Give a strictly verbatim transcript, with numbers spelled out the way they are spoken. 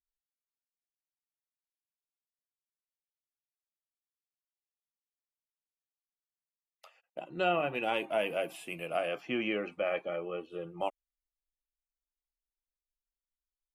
No, I mean, I, I, I've seen it. I, a few years back, I was in Mar-